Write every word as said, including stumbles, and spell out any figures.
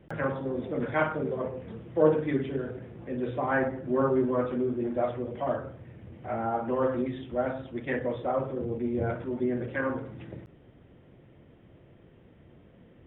Council is going to have to look for the future and decide where we want to move the industrial park. Uh, north, east, west, we can't go south or we'll be, uh, we'll be in the county.